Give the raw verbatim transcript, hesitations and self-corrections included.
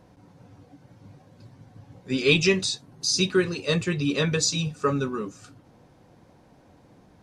The agent secretly entered the embassy from the roof.